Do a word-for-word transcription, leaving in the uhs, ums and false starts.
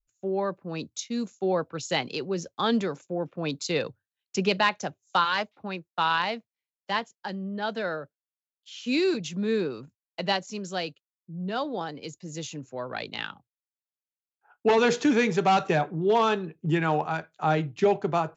four point two four percent. It was under four point two. To get back to five point five, that's another huge move that seems like no one is positioned for right now. Well, there's two things about that. One, you know, I, I joke about